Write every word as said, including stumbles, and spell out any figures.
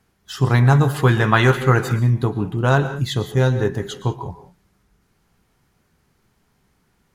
Su reinado fue el de mayor florecimiento cultural y social de Texcoco.